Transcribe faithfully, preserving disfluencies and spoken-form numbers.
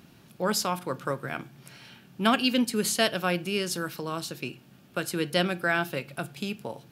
or a software program, not even to a set of ideas or a philosophy, but to a demographic of people